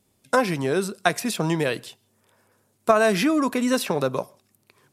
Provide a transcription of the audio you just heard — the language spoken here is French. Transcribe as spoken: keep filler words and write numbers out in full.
ingénieuse axée sur le numérique. Par la géolocalisation d'abord.